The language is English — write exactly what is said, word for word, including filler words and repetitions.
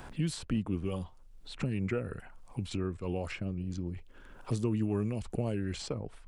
You speak with a strange air, observed Alosh uneasily, as though you were not quite yourself.